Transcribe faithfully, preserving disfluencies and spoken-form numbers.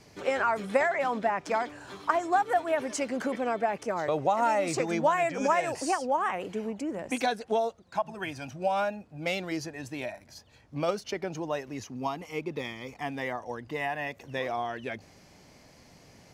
In our very own backyard. I love that we have a chicken coop in our backyard. But why do we why, want to do why, this? Yeah, why do we do this? Because, well, a couple of reasons. One, main reason is the eggs. Most chickens will lay at least one egg a day, and they are organic. They are, yeah,